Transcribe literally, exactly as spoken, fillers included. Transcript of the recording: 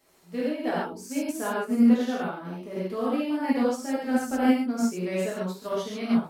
Devido u svim saveznim državama i teritorijima nedostaje transparentnosti vezano uz trošenje novca.